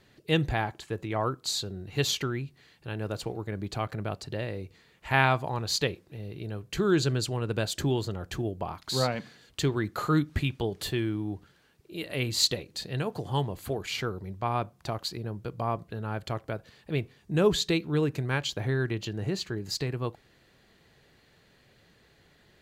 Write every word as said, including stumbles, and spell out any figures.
impact that the arts and history, and I know that's what we're going to be talking about today, have on a state. You know, tourism is one of the best tools in our toolbox, right, to recruit people to a state. In Oklahoma, for sure. I mean, Bob talks, you know, but Bob and I have talked about, I mean, no state really can match the heritage and the history of the state of Oklahoma.